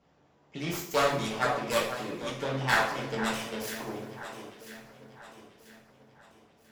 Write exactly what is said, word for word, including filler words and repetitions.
Please tell me how to get to Eton House International School.